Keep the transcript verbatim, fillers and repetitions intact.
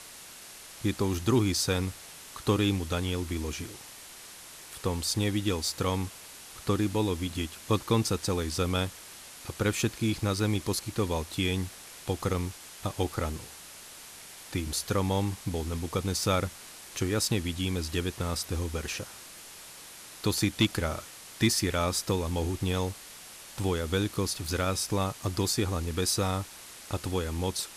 Je to už druhý sen, ktorý mu Daniel vyložil. V tom sne videl strom, ktorý bolo vidieť od konca celej zeme a pre všetkých na zemi poskytoval tieň, pokrm a ochranu. Tým stromom bol Nebukadnesar, čo jasne vidíme z devätnásteho verša. To si ty, kráľ, ty si rástol a mohutnel, tvoja veľkosť vzrástla a dosiahla nebesá a tvoja moc